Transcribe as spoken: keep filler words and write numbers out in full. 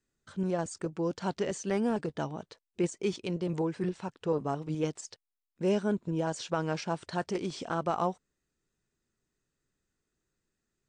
Chnias Geburt hatte es länger gedauert, bis ich in dem Wohlfühlfaktor war wie jetzt. Während Nias Schwangerschaft hatte ich aber auch